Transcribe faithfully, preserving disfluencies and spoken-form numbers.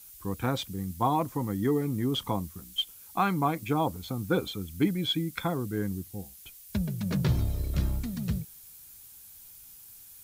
Protest being barred from a U N news conference. I'm Mike Jarvis, and this is B B C Caribbean Report.